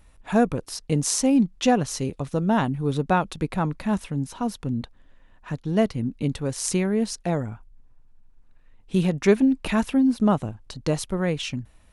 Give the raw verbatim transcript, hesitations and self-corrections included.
Herbert's insane jealousy of the man who was about to become Catherine's husband had led him into a serious error. He had driven Catherine's mother to desperation.